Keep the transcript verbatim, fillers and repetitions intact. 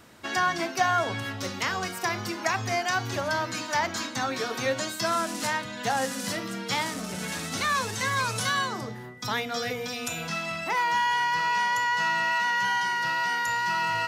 Long ago, but now it's time to wrap it up. You'll all be glad to know you'll hear the song that doesn't end. No, no, no! Finally!